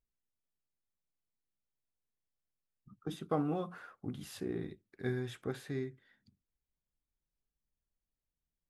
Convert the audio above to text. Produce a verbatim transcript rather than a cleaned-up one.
Je sais pas, moi, au lycée, euh, je passais